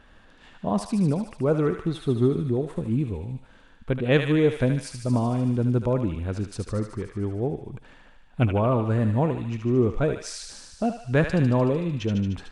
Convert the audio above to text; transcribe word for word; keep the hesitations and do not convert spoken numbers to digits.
asking not whether it was for good or for evil, but every offence of the mind and the body has its appropriate reward, and while their knowledge grew apace, that better knowledge and